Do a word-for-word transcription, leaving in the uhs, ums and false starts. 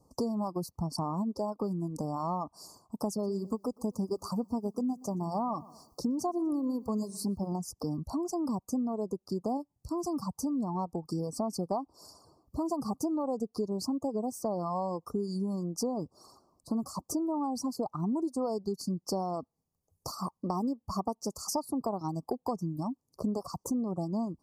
게임하고 싶어서 함께 하고 있는데요. 아까 저희 이 부 끝에 되게 다급하게 끝냈잖아요. 김서림님이 보내주신 밸런스 게임, 평생 같은 노래 듣기 대 평생 같은 영화 보기에서 제가 평생 같은 노래 듣기를 선택을 했어요. 그 이유인즉 저는 같은 영화를 사실 아무리 좋아해도 진짜 다 많이 봐봤자 다섯 손가락 안에 꼽거든요. 근데 같은 노래는